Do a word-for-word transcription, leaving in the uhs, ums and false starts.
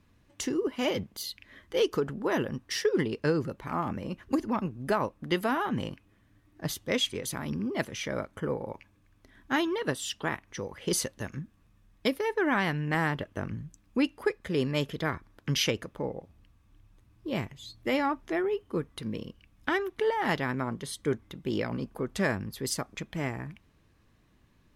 Two heads! They could well and truly overpower me, with one gulp devour me, especially as I never show a claw. I never scratch or hiss at them. If ever I am mad at them, we quickly make it up and shake a paw. Yes, they are very good to me. I'm glad I'm understood to be on equal terms with such a pair.